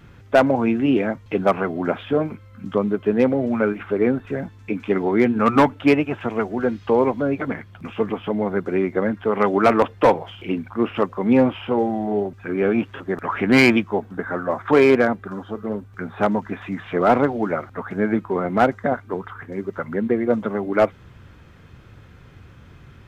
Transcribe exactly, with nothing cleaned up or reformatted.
Estamos hoy día en la regulación donde tenemos una diferencia en que el gobierno no quiere que se regulen todos los medicamentos. Nosotros somos de medicamentos de regularlos todos. E incluso al comienzo se había visto que los genéricos, dejarlos afuera, pero nosotros pensamos que si se va a regular los genéricos de marca, los otros genéricos también debieran de regular